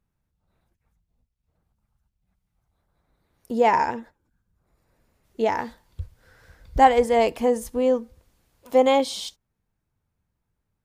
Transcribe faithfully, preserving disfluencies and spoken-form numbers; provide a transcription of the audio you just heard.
Yeah. Yeah. That is it, because we finished